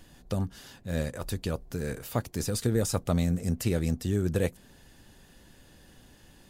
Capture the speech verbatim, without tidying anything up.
Utan, eh, jag tycker att eh, faktiskt, jag skulle vilja sätta mig i en, en tv-intervju direkt.